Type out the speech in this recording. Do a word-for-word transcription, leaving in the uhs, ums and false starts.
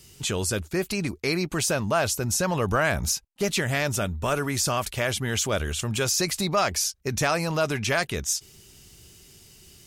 at fifty to eighty percent less than similar brands. Get your hands on buttery soft cashmere sweaters from just sixty bucks, Italian leather jackets,